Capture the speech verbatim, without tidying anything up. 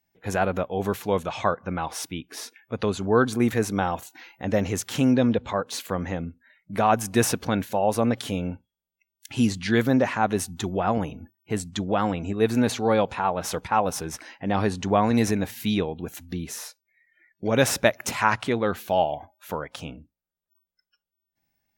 because out of the overflow of the heart, the mouth speaks. But those words leave his mouth, and then his kingdom departs from him. God's discipline falls on the king. He's driven to have his dwelling, his dwelling. He lives in this royal palace or palaces, and now his dwelling is in the field with beasts. What a spectacular fall for a king.